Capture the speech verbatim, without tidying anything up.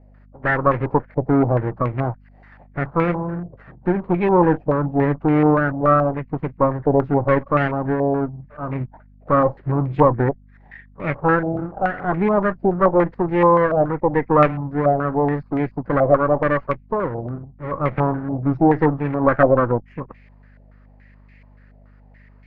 বারবার রেকর্ড খেতেই হবে, তাই না? এখন তুমি ঠিকই বলেছ, যেহেতু আমরা অনেক কিছু প্ল্যান করেছি, হয়তো আমাদের অনেকটা স্মুথ যাবে। এখন আমি আবার চিন্তা করছি যে আমি তো দেখলাম যে আমাদের সিএসসি তে লেখাপড়া করা সত্ত্বেও এখন বিসিএস এর জন্য লেখাপড়া করছে।